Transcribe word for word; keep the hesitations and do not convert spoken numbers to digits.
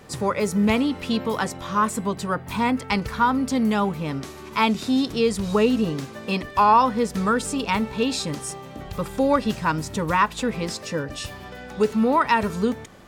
for as many people as possible to repent and come to know Him, and He is waiting in all His mercy and patience before He comes to rapture His church. With more out of Luke